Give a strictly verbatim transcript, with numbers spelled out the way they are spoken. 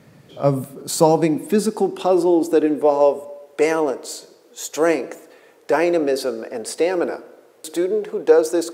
of solving physical puzzles that involve balance, strength, dynamism, and stamina. A student who does this